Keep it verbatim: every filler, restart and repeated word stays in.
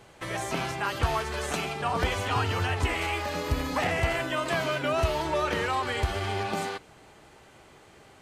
The sea's not yours to see, nor is your unity, and you'll never know what it all means.